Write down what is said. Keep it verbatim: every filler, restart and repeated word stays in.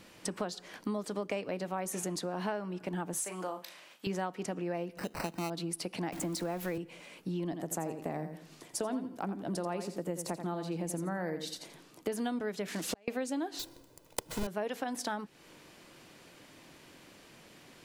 To put multiple gateway devices into a home, you can have a single, use L P W A technologies to connect into every unit that's out there. So I'm, I'm, I'm delighted that this technology has emerged. There's a number of different flavors in it. From a Vodafone standpoint,